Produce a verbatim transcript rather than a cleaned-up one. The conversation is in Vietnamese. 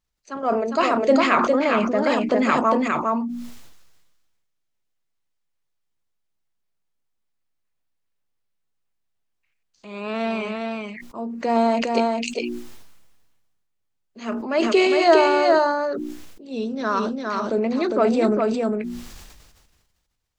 Xong rồi mình có học tin học nữa nè, bạn có học tin học không? Tin học không? À, ok. Cái, cái, học mấy học cái mấy cái ờ, uh, gì nhờ? Gì nhờ? Học từ năm nhất rồi giờ mình giờ mình